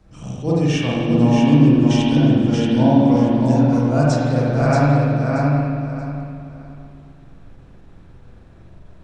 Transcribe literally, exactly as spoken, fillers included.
خودشان نام نوشتن وجدان را دعوت کردن